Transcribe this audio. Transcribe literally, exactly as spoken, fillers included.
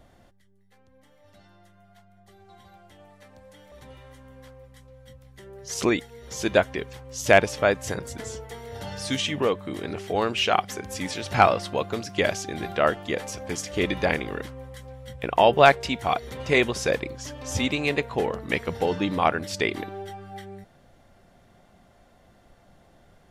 Sleek, seductive, satisfied senses. Sushi Roku in the Forum Shops at Caesar's Palace welcomes guests in the dark yet sophisticated dining room. An all-black teapot, table settings, seating and decor make a boldly modern statement.